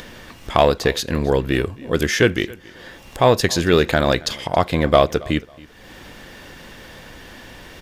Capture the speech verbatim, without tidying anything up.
politics and worldview, or there should be. Politics is really kind of like talking about the people.